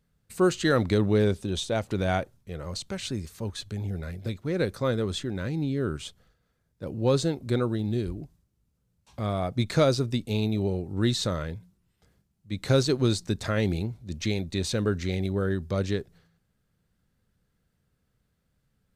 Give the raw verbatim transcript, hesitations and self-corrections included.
First year I'm good with. Just after that, you know, especially folks have been here nine. Like we had a client that was here nine years that wasn't going to renew uh, because of the annual re-sign, because it was the timing, the Jan- December, January budget.